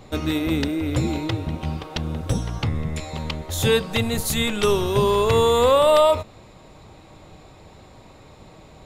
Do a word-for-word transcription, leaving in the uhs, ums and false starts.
সেদিন ছিল